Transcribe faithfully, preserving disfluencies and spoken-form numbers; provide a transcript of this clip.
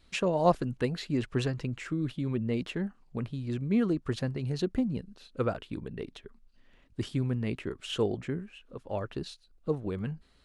Shaw often thinks he is presenting true human nature when he is merely presenting his opinions about human nature. The human nature of soldiers, of artists, of women,